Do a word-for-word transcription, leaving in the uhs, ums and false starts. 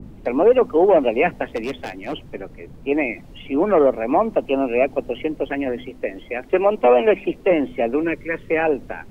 El modelo que hubo en realidad hasta hace diez años, pero que tiene, si uno lo remonta, tiene en realidad cuatrocientos años de existencia, se montaba en la existencia de una clase alta